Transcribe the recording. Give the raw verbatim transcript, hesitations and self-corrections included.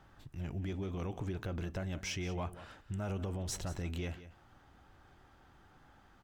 ubiegłego roku Wielka Brytania przyjęła narodową strategię